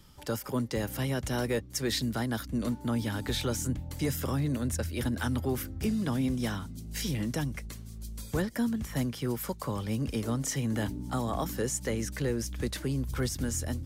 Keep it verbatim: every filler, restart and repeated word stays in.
Aufgrund der Feiertage zwischen Weihnachten und Neujahr geschlossen. Wir freuen uns auf Ihren Anruf im neuen Jahr. Vielen Dank. Welcome and thank you for calling Egon Zehnder. Our office stays closed between Christmas and